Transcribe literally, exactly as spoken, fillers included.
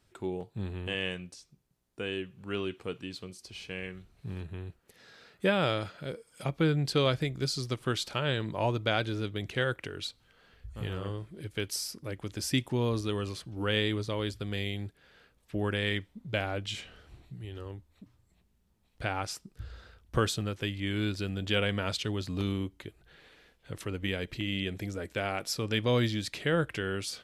cool. Mm-hmm. And they really put these ones to shame. Mm-hmm. Yeah. Up until I think this is the first time all the badges have been characters. You uh-huh. know, if it's like with the sequels, there was Rey was always the main four-day badge, you know, pass person that they used, and the Jedi Master was Luke for the V I P and things like that. So they've always used characters,